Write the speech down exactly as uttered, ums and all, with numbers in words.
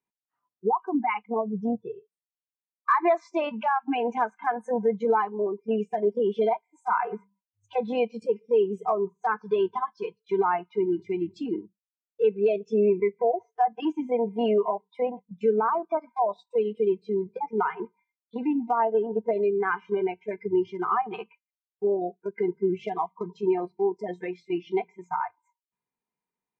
Welcome back to all the details. Abia State Government has cancelled the July monthly sanitation exercise scheduled to take place on Saturday, thirtieth July twenty twenty-two. A B N T V reports that this is in view of July thirty-first twenty twenty-two deadline given by the Independent National Electoral Commission I N E C for the conclusion of continuous voters registration exercise.